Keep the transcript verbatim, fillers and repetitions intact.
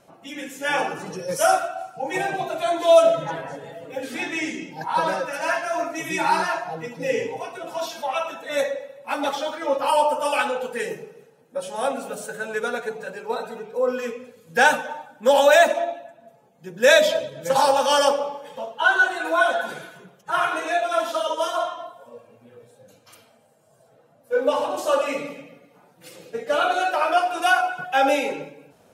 دي بتساوي صفر، ومين النقطتين دول؟ الفي بي على ثلاثة والفي بي على اثنين، وكنت بتخش في معادلة ايه؟ عندك شكري وتعوض تطلع النقطتين. باشمهندس بس خلي بالك انت دلوقتي بتقول لي ده نوعه ايه؟ ديبليشن، صح ولا غلط؟ طب انا دلوقتي اعمل ايه بقى ان شاء الله؟ في المحروسه دي الكلام اللي انت عملته ده امين.